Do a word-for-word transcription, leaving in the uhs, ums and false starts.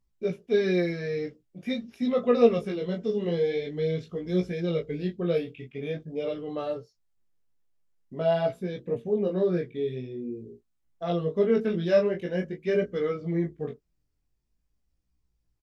Este, sí, sí me acuerdo de los elementos me, medio escondidos ahí de la película y que quería enseñar algo más, más eh, profundo, ¿no? De que a lo mejor eres el villano y que nadie te quiere, pero es muy importante.